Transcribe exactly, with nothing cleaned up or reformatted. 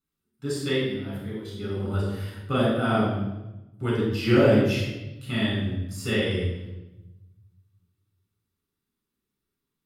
This state, and I forget which the other one was, but, um, where the judge can say